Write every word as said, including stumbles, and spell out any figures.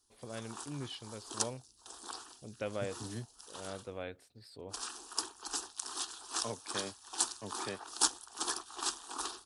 von einem indischen Restaurant und der war jetzt, Mhm. ja, der war jetzt nicht so. Okay, okay.